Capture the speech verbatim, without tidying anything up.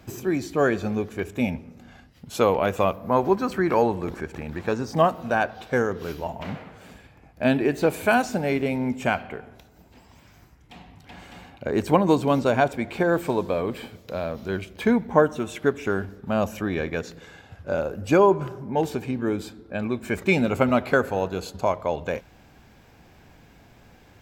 Three stories in Luke fifteen. So I thought, well, we'll just read all of Luke fifteen because it's not that terribly long. And it's a fascinating chapter. It's one of those ones I have to be careful about. Uh, there's two parts of Scripture, well, three, I guess. Uh, Job, most of Hebrews, and Luke fifteen, that if I'm not careful, I'll just talk all day.